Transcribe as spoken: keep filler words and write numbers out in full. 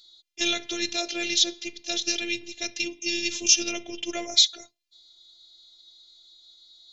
En l'actualitat realitza activitats de reivindicatiu i de difusió de la cultura basca.